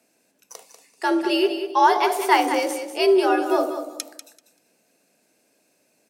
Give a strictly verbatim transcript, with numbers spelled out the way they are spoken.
Complete all exercises in your book.